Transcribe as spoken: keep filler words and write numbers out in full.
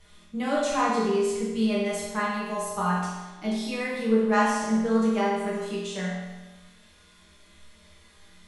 No tragedies could be in this primeval spot, and here he would rest and build again for the future.